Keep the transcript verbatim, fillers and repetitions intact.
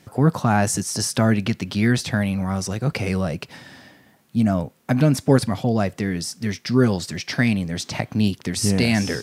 Core class, it's to start to get the gears turning where I was like, okay, like, you know, I've done sports my whole life. There's there's drills, there's training, there's technique, there's yes. standard.